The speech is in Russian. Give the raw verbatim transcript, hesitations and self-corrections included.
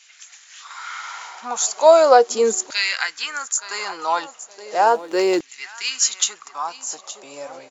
Мужское латинское одиннадцатое ноль пятое две тысячи двадцать первый.